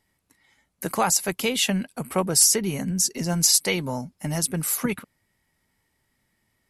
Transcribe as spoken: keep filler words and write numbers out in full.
The classification of proboscideans is unstable and has been frequently